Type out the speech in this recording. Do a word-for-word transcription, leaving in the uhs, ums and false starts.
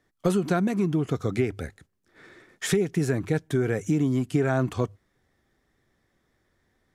Azután megindultak a gépek, s fél tizenkettőre Irinyi kiránthat